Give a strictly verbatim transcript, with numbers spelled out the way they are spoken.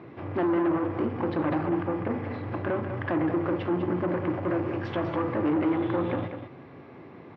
నన్ను ఓర్తి కొంచెం వడకం போட்டு அப்புறம் கடுகு கொஞ்சம் கொஞ்சம் போட்டு கூட எக்ஸ்ட்ரா போட்டு வெந்தயம் போட்டு